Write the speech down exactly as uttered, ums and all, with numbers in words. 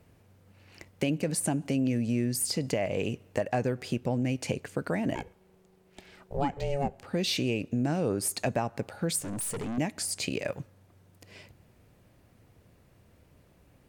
Think of something you use today that other people may take for granted. What do you appreciate most about the person sitting next to you?